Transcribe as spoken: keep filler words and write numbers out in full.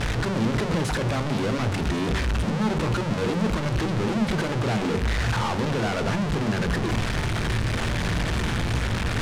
பக்கம் income tax கட்டாம ஏமாத்திட்டு இன்னொரு பக்கம் நிறைய பணத்தை வெளிநாட்டுக்கு அனுப்புறாங்களே, அவங்களாலதான் இப்படி நடக்குது.